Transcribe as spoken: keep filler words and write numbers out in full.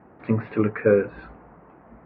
Something still occurs.